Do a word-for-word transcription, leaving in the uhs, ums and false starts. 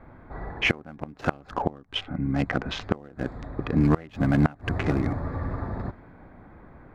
Show them Von Zell's corpse and make up a story that would enrage them enough to kill you.